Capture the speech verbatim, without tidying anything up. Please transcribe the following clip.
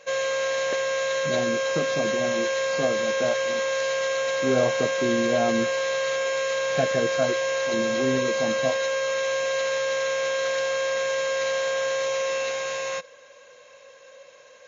And it's upside down. Sorry about that. Yeah, I've got the um, taco tape on the wheels on top.